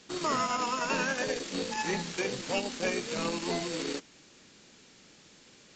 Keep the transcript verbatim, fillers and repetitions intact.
My, it's in contagion.